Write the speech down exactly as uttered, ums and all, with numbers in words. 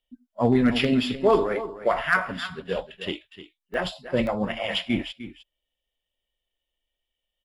Are we going to change the flow rate? What happens to the delta T? That's the thing I want to ask you.